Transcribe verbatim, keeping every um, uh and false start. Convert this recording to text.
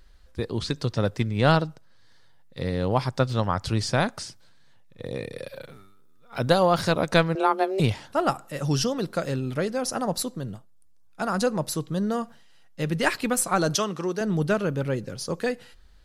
وستة وثلاثين يارد، واحد تاتشداون مع ثلاثة ساكس. أداء آخر كان من لعبة منيح. طلع هجوم الك... الرايدرز أنا مبسوط منه، أنا عن جد مبسوط منه. بدي أحكي بس على جون جرودن مدرب الرايدرز. أوكي